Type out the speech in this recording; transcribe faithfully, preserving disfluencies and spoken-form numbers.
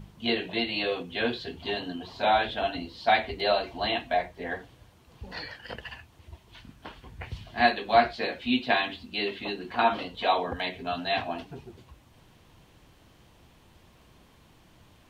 get a video of Joseph doing the massage on his psychedelic lamp back there. I had to watch that a few times to get a few of the comments y'all were making on that one.